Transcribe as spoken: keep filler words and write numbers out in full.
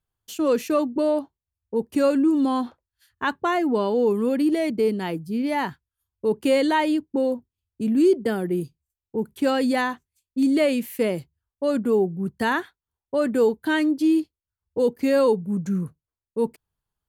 Ọ̀ṣun-Òṣogbo, Òkè-Olúmọ, apá ìwọ̀-oòrùn orílẹ̀-èdè Nàìjíríà, Òkè Láyípo, ìlú Ìdànrè, Òkè-Ọya, Ilé-Ifẹ̀, odò Ògùtá, odò Kainji, Òkè Òbùdù, Òkè